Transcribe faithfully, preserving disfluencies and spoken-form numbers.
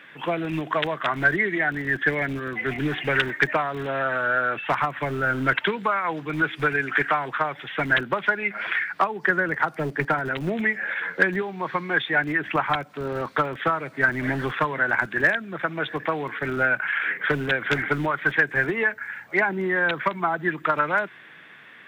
يقال انه واقع مرير، يعني سواء بالنسبه للقطاع الصحافه المكتوبه او بالنسبه للقطاع الخاص السمع البصري او كذلك حتى القطاع العمومي. اليوم ما فماش يعني اصلاحات صارت يعني منذ الثوره لحد الان، ما فماش تطور في في في المؤسسات هذه، يعني فما عديد القرارات